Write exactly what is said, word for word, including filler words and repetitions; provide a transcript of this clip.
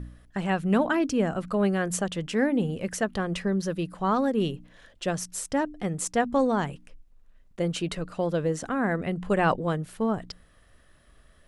I have no idea of going on such a journey except on terms of equality, just step and step alike. Then she took hold of his arm and put out one foot.